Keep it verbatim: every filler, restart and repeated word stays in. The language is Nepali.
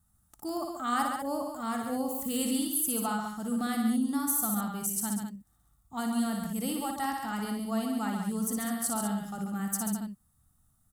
को आरओआरओ फेरी सेवाहरूमा निम्न समावेश छन्। अन्य धेरैवटा कार्यान्वयन वा योजना चरणहरूमा छन्।